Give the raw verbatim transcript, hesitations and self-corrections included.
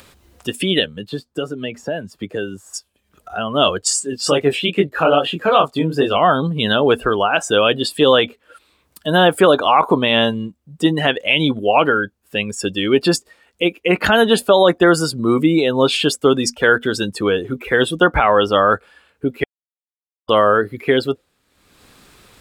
defeat him. It just doesn't make sense because I don't know. It's it's like if she could cut off, she cut off Doomsday's arm, you know, with her lasso. I just feel like, and then I feel like Aquaman didn't have any water things to do. It just, it, it kind of just felt like there was this movie and let's just throw these characters into it. Who cares what their powers are? Who cares are? Who cares what